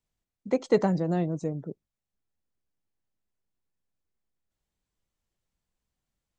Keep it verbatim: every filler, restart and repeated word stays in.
できてたんじゃないの、全部。